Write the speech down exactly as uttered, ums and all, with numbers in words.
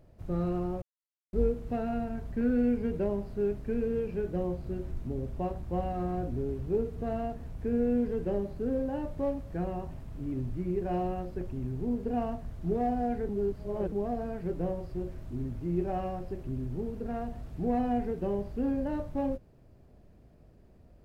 Pas, pas que je danse, que je danse, mon papa ne veut pas que je danse la polka. Il dira ce qu'il voudra, moi je ne sais, moi je danse. Il dira ce qu'il voudra, moi je danse la polka.